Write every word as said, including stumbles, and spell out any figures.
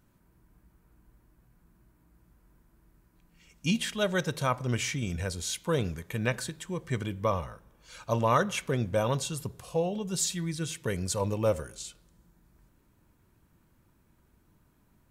Each lever at the top of the machine has a spring that connects it to a pivoted bar. A large spring balances the pole of the series of springs on the levers.